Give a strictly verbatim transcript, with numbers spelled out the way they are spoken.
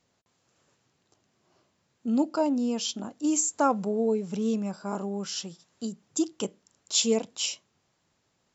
ну конечно и с тобой время хороший и ticket черч